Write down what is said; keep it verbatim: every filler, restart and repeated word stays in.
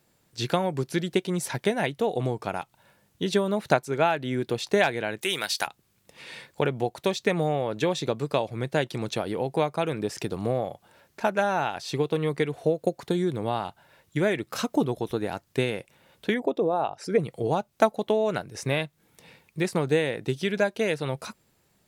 時間を物理的に割けないと思うから、以上のふたつが理由として挙げられていました。これ僕としても上司が部下を褒めたい気持ちはよくわかるんですけども、ただ仕事における報告というのはいわゆる過去のことであって、ということはすでに終わったことなんですね。ですのでできるだけその過